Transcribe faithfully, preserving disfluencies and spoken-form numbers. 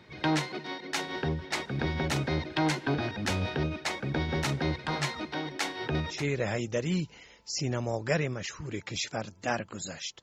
شیر حیدری سینماگر مشهور کشور درگذشت.